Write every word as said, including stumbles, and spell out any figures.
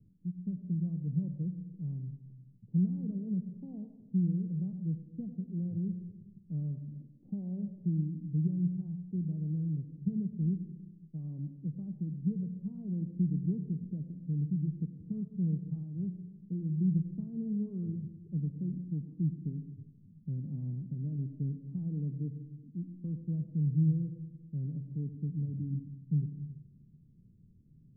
Just trusting God to help us. Um, tonight I want to talk here about the second letter of Paul to the young pastor by the name of Timothy. Um, if I could give a title to the book of Second Timothy, just a personal title, it would be The Final Words of a Faithful Preacher. And, um, and that is the title of this first lesson here. And of course, it may be in the